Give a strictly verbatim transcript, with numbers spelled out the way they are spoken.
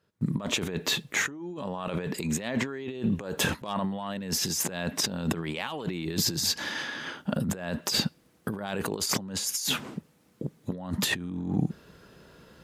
much of it true, a lot of it exaggerated, but bottom line is is that uh, the reality is is uh, that radical Islamists want to